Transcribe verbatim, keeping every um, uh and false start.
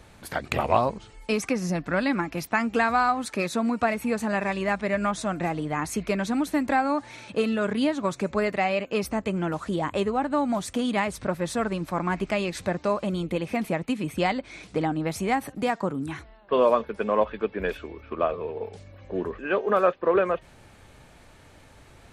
Están clavados. Es que ese es el problema, que están clavados, que son muy parecidos a la realidad, pero no son realidad. Así que nos hemos centrado en los riesgos que puede traer esta tecnología. Eduardo Mosqueira es profesor de informática y experto en inteligencia artificial de la Universidad de A Coruña. Todo avance tecnológico tiene su, su lado oscuro. Uno de los problemas